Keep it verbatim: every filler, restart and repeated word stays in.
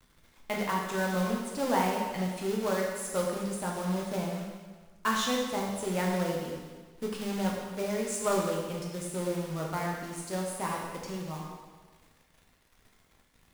And after a moment's delay and a few words spoken to someone within, ushered thence a young lady, who came out very slowly into the saloon where Barnaby still sat at the table.